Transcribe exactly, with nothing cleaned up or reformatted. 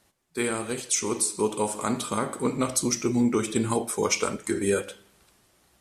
Der Rechtsschutz wird auf Antrag und nach Zustimmung durch den Hauptvorstand gewährt.